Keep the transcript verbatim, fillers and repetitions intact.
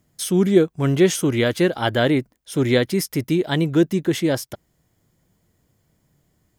सूर्य म्हणजे सुर्याचेर आदारीत, सुर्याची स्थिती आनी गती कशी आसता.